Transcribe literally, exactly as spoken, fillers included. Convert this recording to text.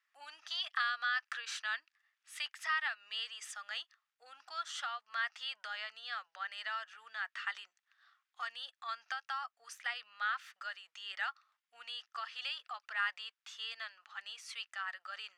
उनकी आमा कृष्णन शिक्षा र मेरीसँगै उनको शवमाथि दयनीय बनेर रुन थालिन् अनि अन्ततः उसलाई माफ गरिदिएर उनी कहिल्यै अपराधी थिएनन् भनी स्वीकार गरिन्।